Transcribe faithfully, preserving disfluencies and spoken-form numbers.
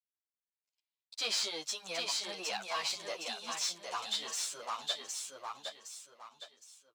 这是今年蒙特利尔发生的第一起导致死亡的死亡的死亡的死亡。